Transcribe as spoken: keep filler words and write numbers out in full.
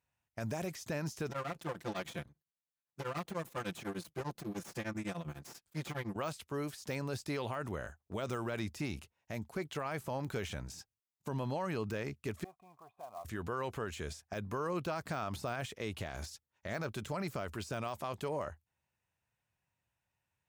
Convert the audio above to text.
and that extends to their outdoor collection. Their outdoor furniture is built to withstand the elements, featuring rust-proof stainless steel hardware, weather-ready teak, and quick-dry foam cushions. For Memorial Day, get fifteen percent off your Burrow purchase at burrow.com slash ACAST and up to twenty-five percent off outdoor.